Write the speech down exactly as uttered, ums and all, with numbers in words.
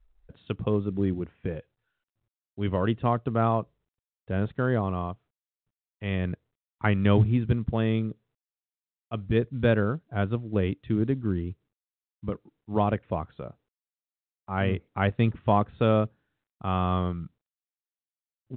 supposedly would fit. We've already talked about Denis Gurianov, and I know he's been playing a bit better as of late to a degree, but Radek Faksa. I I think Faksa, um,